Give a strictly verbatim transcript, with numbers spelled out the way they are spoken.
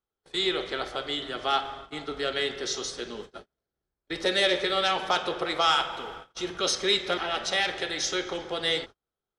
vero che la famiglia va indubbiamente sostenuta. Ritenere che non è un fatto privato, circoscritto alla cerchia dei suoi componenti,